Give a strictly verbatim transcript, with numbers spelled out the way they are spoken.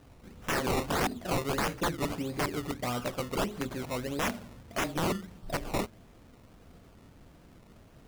And uh, in this case, this user is a part of a group which is holding the admin account.